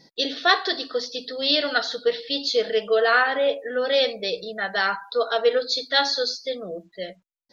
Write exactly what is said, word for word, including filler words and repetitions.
Il fatto di costituire una superficie irregolare lo rende inadatto a velocità sostenute.